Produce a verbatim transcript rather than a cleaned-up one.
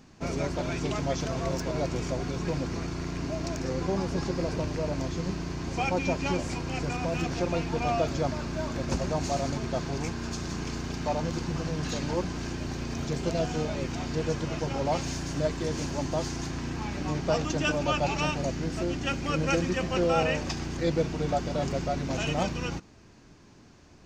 Asta nu este mașina spăriată sau de stomacă. Domnul se începe la stabilizarea mașinii, se face acces, se sparge cel mai depărtat geam, pentru că băga un paramedic acolo. Paramedicul vine în interior, gestionează vedetul după volan, le ia cheie din contact, ne taie centura dacă are centura prinsă, ne identifică ebergurile laterale dacă are mașina.